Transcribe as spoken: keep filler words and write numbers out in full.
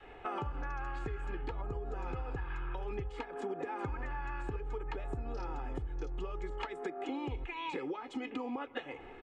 Uh, Chasing the dog, no lie. On the trap to die. Slave for the best in life. The plug is Christ the King. Just watch me do my thing.